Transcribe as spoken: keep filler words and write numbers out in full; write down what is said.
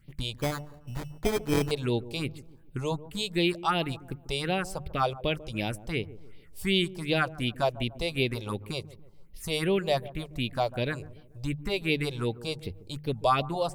टीका दित्ते गेदे लोकें च रोकी गेई हर इक तेरां अस्पताल भर्तियें आस्तै फी इक ज्हार टीका दित्ते गेदे लोकें च सेरो नेगेटिव टीकाकरण दित्ते गेदे लोकें च इक बाद्धू